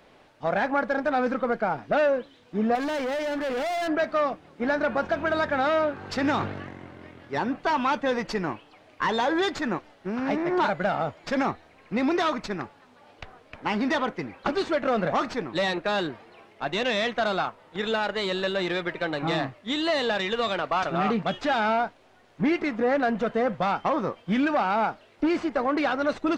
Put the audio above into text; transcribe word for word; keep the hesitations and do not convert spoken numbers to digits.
ಅವ್ರು ಯಾಕೆ ಮಾಡ್ತಾರೆ ಅಂತ ನಾವ್ ಎದುರ್ಕೋಬೇಕಾ? ಇಲ್ಲೆಲ್ಲ ಏ ಅಂದ್ರೆ ಏ ಅನ್ಬೇಕು, ಇಲ್ಲಾಂದ್ರೆ ಬದುಕಕ್ ಬಿಡಲ್ಲ ಕಣ. ಚಿನ್ನು ಎಂತ ಮಾತು ಹೇಳಿದಿ ಚಿನ್ನು, ಐ ಲವ್ ಯು ಚಿನ್ನು. ಬಿಡ ಚಿನ್ನು, ನೀ ಮುಂದೆ ಹೋಗು ಚಿನ್ನು, ನಾನ್ ಹಿಂದೆ ಬರ್ತೀನಿ. ಅದು ಸ್ವೆಟರ್ ಅಂದ್ರೆ ಹೋಗ್ ಚಿನ್ನು. ಲೇ ಅಂಕಲ್, ಅದೇನೋ ಹೇಳ್ತಾರಲ್ಲ, ಇರ್ಲಾರ್ದೆ ಎಲ್ಲೆಲ್ಲೋ ಇರುವೆ ಬಿಟ್ಕೊಂಡಂಗೆ ಇಲ್ಲೇ ಎಲ್ಲಾರು ಇಳಿದೋಗೋಣ ಬಾರ. ಬಚ್ಚ ಮೀಟ್ ಇದ್ರೆ ನನ್ ಜೊತೆ ಬಾ. ಹೌದು ಇಲ್ವಾ? ಟಿ ಸಿ ತಗೊಂಡು ಯಾವ್ದನ್ನ ಸ್ಕೂಲ್